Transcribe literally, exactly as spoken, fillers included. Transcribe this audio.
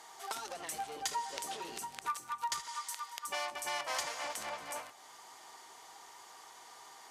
Organizing is the key.